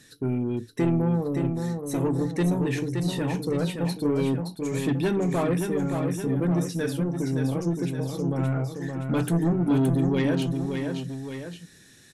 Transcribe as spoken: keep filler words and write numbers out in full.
Euh, tellement, euh, tellement, ça regroupe tellement des choses différentes. Ouais, je pense que tu fais bien de m'en parler. C'est, euh, c'est une bonne destination que je vais rajouter, je pense, sur ma, ma to-do de, de voyage, de voyage, de voyage.